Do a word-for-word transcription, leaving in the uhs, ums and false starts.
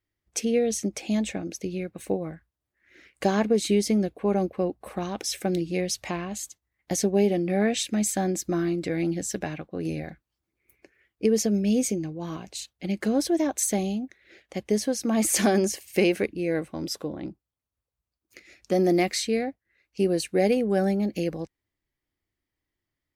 tears and tantrums the year before. God was using the quote-unquote crops from the years past as a way to nourish my son's mind during his sabbatical year. It was amazing to watch, and it goes without saying that this was my son's favorite year of homeschooling. Then the next year, he was ready, willing, and able